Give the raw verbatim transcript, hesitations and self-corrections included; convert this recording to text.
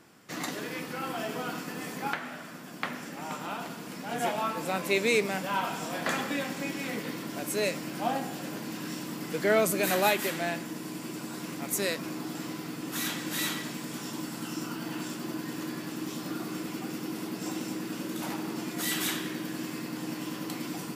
It's on T V, man. That's it. The girls are gonna like it, man. That's it.